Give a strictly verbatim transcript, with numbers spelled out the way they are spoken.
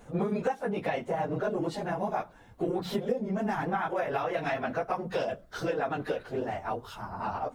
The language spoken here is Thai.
มึงก็สนิทกับไอ้แจนมึงก็รู้ใช่ไหมว่าแบบกูคิดเรื่องนี้มานานมากเว้ยแล้วยังไงมันก็ต้องเกิดขึ้นแล้วมันเกิดขึ้นแล้วครับ